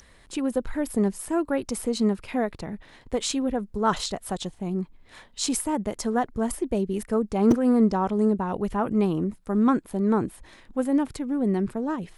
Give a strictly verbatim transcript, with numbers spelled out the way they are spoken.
She was a person of so great decision of character that she would have blushed at such a thing. She said that to let blessed babies go dangling and dawdling about without name for months and months was enough to ruin them for life.